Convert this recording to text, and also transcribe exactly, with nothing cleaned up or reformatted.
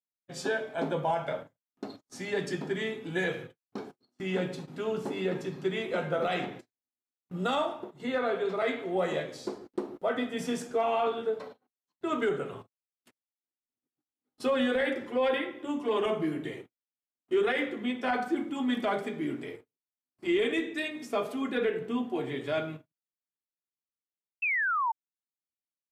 at the bottom, C H three left, C H two, C H three at the right. Now here I will write O H. What is this is called? two butanol. So you write chlorine, two chlorobutane. You write methoxy, two methoxybutane. Anything substituted in two position